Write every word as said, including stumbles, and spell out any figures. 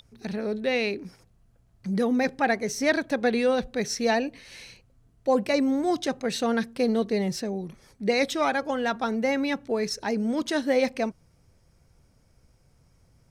alrededor de, de un mes para que cierre este periodo especial, porque hay muchas personas que no tienen seguro. De hecho, ahora con la pandemia, pues hay muchas de ellas que han